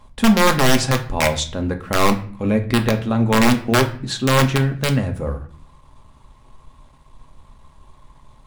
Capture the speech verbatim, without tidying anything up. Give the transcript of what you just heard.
Two more days had passed, and the crowd collected at Llangollen Hall is larger than ever.